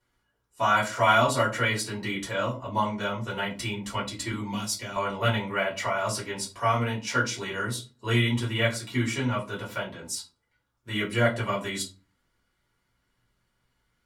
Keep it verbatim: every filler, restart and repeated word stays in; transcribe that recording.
Five trials are traced in detail, among them the nineteen twenty-two Moscow and Leningrad trials against prominent church leaders, leading to the execution of the defendants. The objective of these